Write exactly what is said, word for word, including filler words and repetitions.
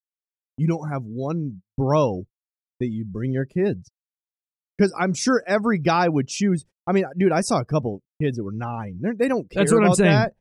you don't have one bro that you bring your kids. Because I'm sure every guy would choose. I mean, dude, I saw a couple kids that were nine. They're, they don't care That's what about I'm saying. that.